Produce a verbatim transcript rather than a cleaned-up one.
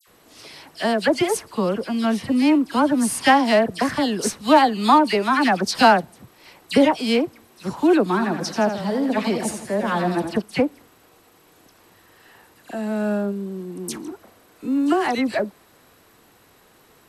بدي أذكر إنه الفنان كاظم الساهر دخل الأسبوع الماضي معنا بتشارت. برأيك دخوله معنا بتشارت هل رح يأثر على مرتبتك؟ ما أريد